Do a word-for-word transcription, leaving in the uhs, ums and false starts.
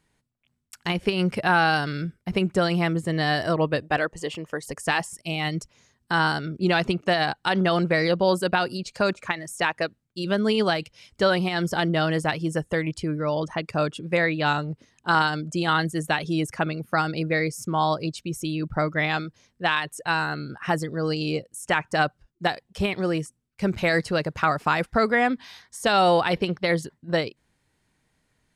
I think um, I think Dillingham is in a, a little bit better position for success. And, um, you know, I think the unknown variables about each coach kind of stack up evenly. Like Dillingham's unknown is that he's a thirty-two-year-old head coach, very young. Um, Deion's is that he is coming from a very small H B C U program that um, hasn't really stacked up, that can't really compare to like a Power Five program. So I think there's the